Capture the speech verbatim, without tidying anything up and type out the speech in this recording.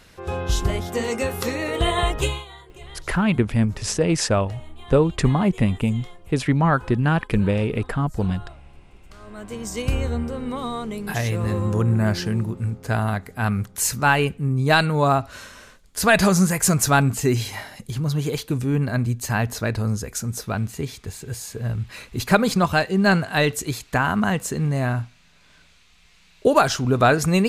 It's kind of him to say so, though to my thinking, his remark did not convey a compliment. Einen wunderschönen guten Tag am zweiten Januar zweitausendsechsundzwanzig. Ich muss mich echt gewöhnen an die Zahl zweitausendsechsundzwanzig. Das ist, ähm, ich kann mich noch erinnern, als ich damals in der Oberschule war. Das, nee,